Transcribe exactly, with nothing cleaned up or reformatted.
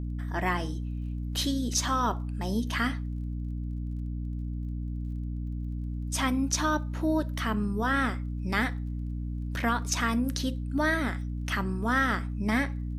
อะไรที่ชอบไหมคะฉันชอบพูดคำว่านะเพราะฉันคิดว่าคำว่านะ